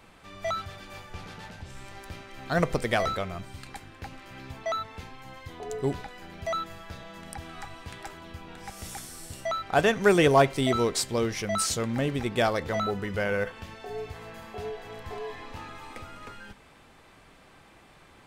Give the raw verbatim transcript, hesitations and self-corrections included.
I'm gonna put the Gallic gun on. Ooh. I didn't really like the evil explosions, so maybe the Gallic gun will be better.